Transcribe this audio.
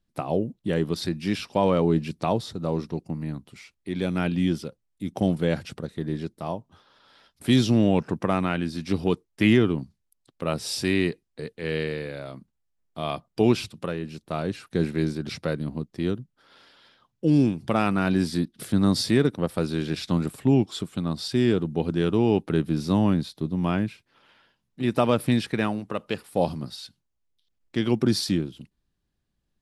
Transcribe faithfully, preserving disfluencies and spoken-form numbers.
tal, e aí você diz qual é o edital, você dá os documentos, ele analisa e converte para aquele edital. Fiz um outro para análise de roteiro, para ser é, é, a, posto para editais, porque às vezes eles pedem o roteiro. Um para análise financeira, que vai fazer gestão de fluxo financeiro, borderô, previsões e tudo mais. E estava a fim de criar um para performance. O que, que eu preciso?